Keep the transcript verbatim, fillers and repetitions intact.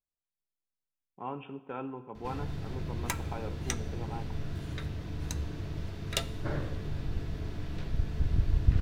اه انشيلوتي قال له طب وانا، قال له طب ما انتوا حيرتوني كده معاكم.